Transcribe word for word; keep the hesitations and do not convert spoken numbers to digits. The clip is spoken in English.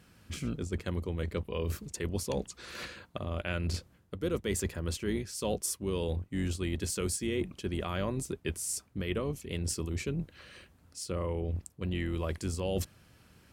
is the chemical makeup of table salt. Uh, and a bit of basic chemistry. Salts will usually dissociate to the ions it's made of in solution. So when you like dissolve